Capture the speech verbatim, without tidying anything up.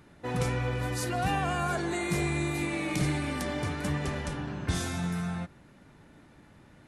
Slowly.